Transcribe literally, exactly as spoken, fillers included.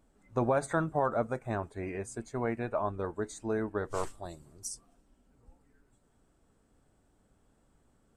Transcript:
The western part of the county is situated on the Richelieu River plains.